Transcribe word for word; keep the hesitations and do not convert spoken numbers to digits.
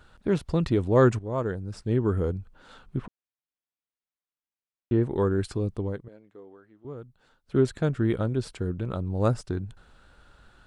There is plenty of large water in this neighborhood. Before he gave orders to let the white man go where he would, through his country undisturbed and unmolested.